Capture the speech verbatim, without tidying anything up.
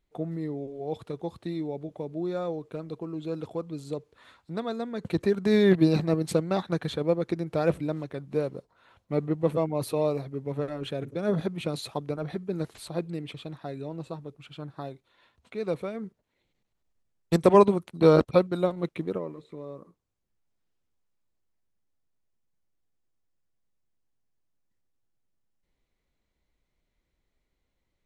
امي واختك اختي وابوك وابويا والكلام ده كله زي الاخوات بالظبط. انما اللمه الكتير دي ب- احنا بنسميها احنا كشباب كده، انت عارف اللمه كدابه، ما بيبقى فيها مصالح، بيبقى فيها مش عارف إيه. انا ما بحبش انا الصحاب ده، انا بحب انك تصاحبني مش عشان حاجه وانا صاحبك مش عشان حاجه كده، فاهم؟ انت برضو بت- بتحب اللمه الكبيره ولا الصغيره؟